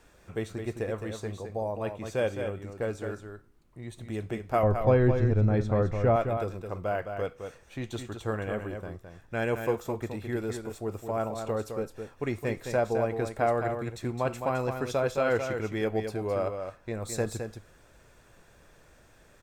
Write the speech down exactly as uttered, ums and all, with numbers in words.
basically get to every single ball. Like you said, you know, these guys are used to being big power players. You hit a nice hard shot, and it doesn't come back, but she's just returning everything. Now, I know folks won't get to hear this before the final starts, but what do you think? Sabalenka's power going to be too much finally for Sai Sai, or is she going to be able to, uh, you know, send to